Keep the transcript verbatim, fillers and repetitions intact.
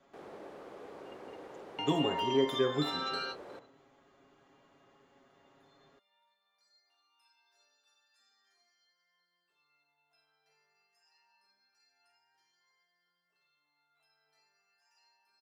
Думай, или я тебя выключу.